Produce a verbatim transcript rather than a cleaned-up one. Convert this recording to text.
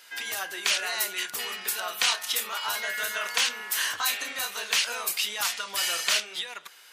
Piyada yüreli bugün biz azat kimi anadanırdın Aydın yazılı önkü yahtamalardın